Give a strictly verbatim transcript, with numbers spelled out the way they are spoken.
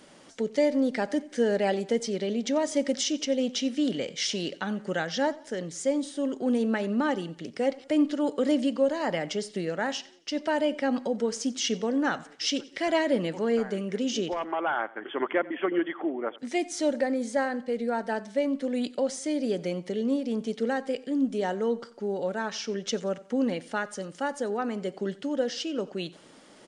puternic atât realității religioase cât și celei civile și a încurajat în sensul unei mai mari implicări pentru revigorarea acestui oraș ce pare cam obosit și bolnav și care are nevoie de îngrijiri. Veți organiza în perioada Adventului o serie de întâlniri intitulate În dialog cu orașul, ce vor pune față în față oameni de cultură și locuitori